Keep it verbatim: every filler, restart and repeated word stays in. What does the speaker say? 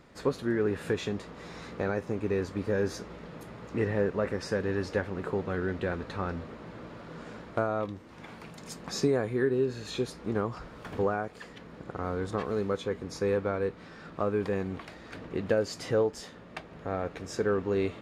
It's supposed to be really efficient, and I think it is because it had, like I said, it has definitely cooled my room down a ton. Um, so yeah, here it is. It's just, you know, black. Uh, there's not really much I can say about it other than it does tilt uh, considerably